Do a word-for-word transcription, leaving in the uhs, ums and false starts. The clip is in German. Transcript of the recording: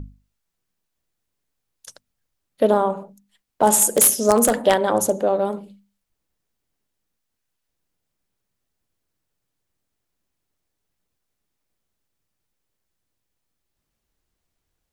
Genau. Was isst du sonst noch gerne außer Burger?